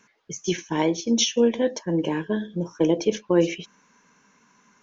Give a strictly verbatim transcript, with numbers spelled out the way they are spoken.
ist die Veilchenschulter-Tangare noch relativ häufig.